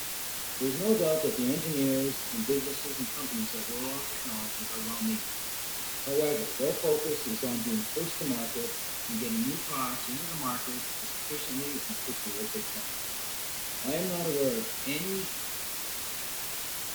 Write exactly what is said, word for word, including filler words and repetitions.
There's no doubt that the engineers and businesses and companies that roll out technology are well needed. However, their focus is on being first to market and getting new products into the market as efficiently and quickly as they can. I am not aware of any